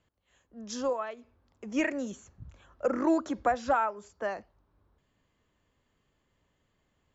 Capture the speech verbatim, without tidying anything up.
джой вернись руки пожалуйста